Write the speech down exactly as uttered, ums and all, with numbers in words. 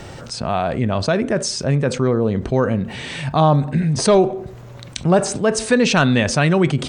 Uh, you know, so I think that's I think that's really, really important. Um, so let's let's finish on this. I know we could